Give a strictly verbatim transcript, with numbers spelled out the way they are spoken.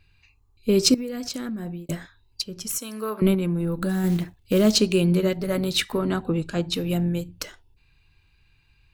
Ekibira ky'amabira kye kisinga obunene mu Uganda era kigendera ddala ne kikoona ku bikajjo bya Mmetta.